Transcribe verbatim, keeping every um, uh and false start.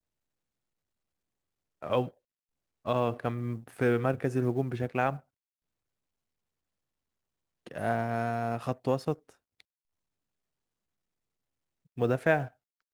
أو اه كان في مركز الهجوم بشكل عام. آه خط وسط. مدافع.